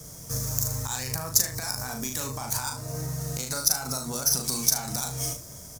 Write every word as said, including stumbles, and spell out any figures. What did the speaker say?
আর এটা হচ্ছে একটা বিটল পাঠা, এটাও চার দাঁত বয়স, নতুন চার দাঁত।